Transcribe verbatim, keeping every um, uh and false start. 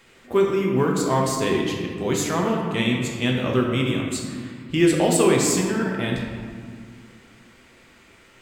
Quigley works on stage in voice drama, games, and other mediums. He is also a singer and